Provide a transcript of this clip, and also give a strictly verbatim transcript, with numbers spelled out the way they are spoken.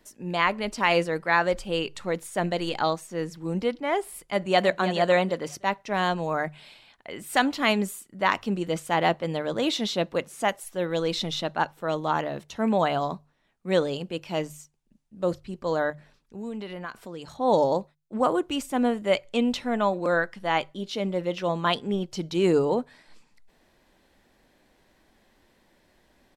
magnetize or gravitate towards somebody else's woundedness at the other on the, the other end of the spectrum, or sometimes that can be the setup in the relationship, which sets the relationship up for a lot of turmoil, really, because both people are wounded and not fully whole. What would be some of the internal work that each individual might need to do?